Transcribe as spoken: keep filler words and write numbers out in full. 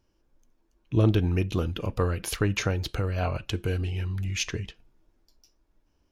London Midland operate three trains per hour to Birmingham New Street.